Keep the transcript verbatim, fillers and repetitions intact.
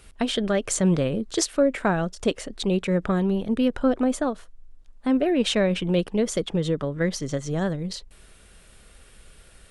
I should like someday, just for a trial, to take such nature upon me and be a poet myself. I am very sure I should make no such miserable verses as the others.